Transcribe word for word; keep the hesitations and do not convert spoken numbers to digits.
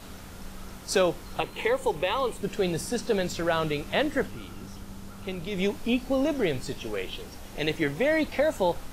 So a careful balance between the system and surrounding entropies can give you equilibrium situations. And if you're very careful,